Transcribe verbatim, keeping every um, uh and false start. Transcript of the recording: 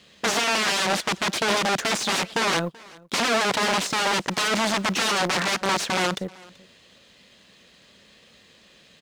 Zero with which he had entrusted our hero, giving him to understand that the dangers of the journey were happily surmounted.